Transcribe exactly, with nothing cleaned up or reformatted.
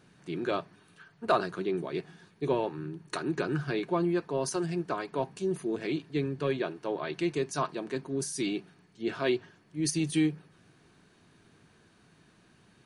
點㗎。咁但係佢認為呢個唔僅僅係關於一個新興大國肩負起應對人道危機嘅責任嘅故事，而係預示住